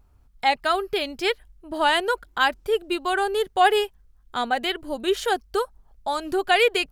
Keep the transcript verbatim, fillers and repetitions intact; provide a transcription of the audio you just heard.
অ্যাকাউন্ট্যান্টের ভয়ানক আর্থিক বিবরণীর পরে আমাদের ভবিষ্যৎ তো অন্ধকারই দেখতে